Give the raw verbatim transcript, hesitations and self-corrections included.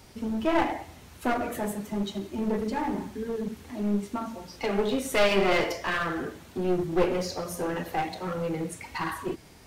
you can get from excessive tension in the vagina mm. and in these muscles. And would you say that um, you've witnessed also an effect on women's capacity